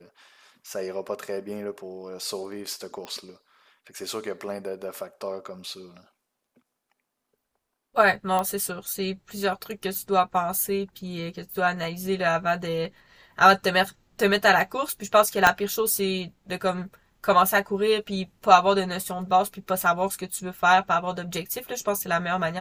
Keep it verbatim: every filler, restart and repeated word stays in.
ça ira pas très bien là, pour euh, survivre cette course-là. Fait que c'est sûr qu'il y a plein de, de facteurs comme ça. Là. Ouais, non, c'est sûr. C'est plusieurs trucs que tu dois penser puis euh, que tu dois analyser là, avant de avant de te mettre te mettre à la course. Puis je pense que la pire chose, c'est de comme commencer à courir puis pas avoir de notion de base puis pas savoir ce que tu veux faire, pas avoir d'objectif. Là, je pense que c'est la meilleure manière